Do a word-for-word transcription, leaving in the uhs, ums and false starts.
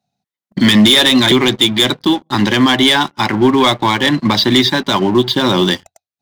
Mendiaren gailurretik gertu Andre Maria Arburuakoaren baseliza eta gurutzea daude.